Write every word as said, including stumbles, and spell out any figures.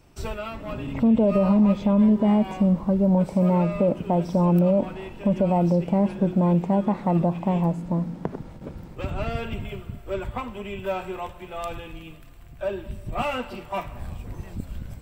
این داده ها نشان می‌دهد تیم‌های متنوع و جامع متولدتر، سودمندتر و خلاق‌تر هستند. و آلهم والحمد لله رب العالمین. الفاتحه.